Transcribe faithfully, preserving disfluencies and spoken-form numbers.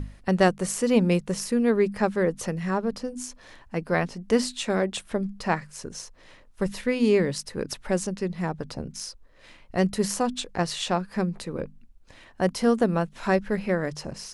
and that the city may the sooner recover its inhabitants, I grant a discharge from taxes for three years to its present inhabitants, and to such as shall come to it, until the month Hyperheretus,